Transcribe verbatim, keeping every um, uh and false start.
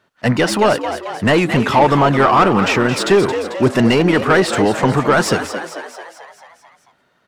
And guess what? Now you can call them on your auto insurance too, with the Name Your Price tool from Progressive.